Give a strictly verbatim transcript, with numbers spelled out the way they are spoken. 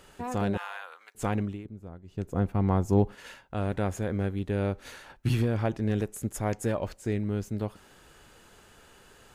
ja, seine, genau. mit seinem Leben, sage ich jetzt einfach mal so, äh, dass er immer wieder, wie wir halt in der letzten Zeit sehr oft sehen müssen, doch